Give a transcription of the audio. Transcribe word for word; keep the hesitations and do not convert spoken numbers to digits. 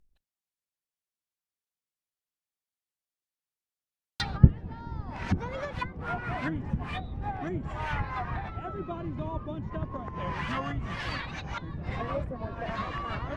Reese, Reese, everybody's all bunched up right there. There's no reason for it.